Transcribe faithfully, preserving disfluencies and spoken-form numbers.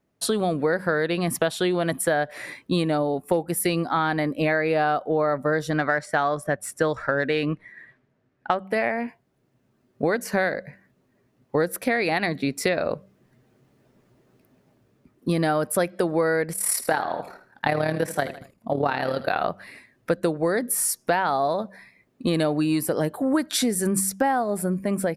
especially when we're hurting, especially when it's a, you know, focusing on an area or a version of ourselves that's still hurting out there. Words hurt. Words carry energy too. You know, it's like the word spell. I learned this like a while ago, but the word spell, you know, we use it like witches and spells and things like